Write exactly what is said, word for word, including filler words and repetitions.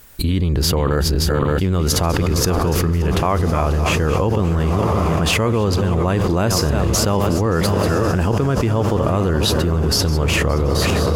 eating disorder. Even though this topic is difficult for me to talk about and share openly, my struggle has been a life lesson in self-worth, and I hope it might be helpful to others dealing with similar struggles.